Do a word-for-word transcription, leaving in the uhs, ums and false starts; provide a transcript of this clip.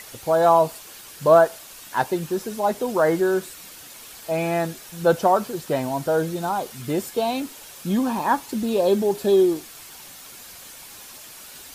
the playoffs. But I think this is like the Raiders and the Chargers game on Thursday night. This game, you have to be able to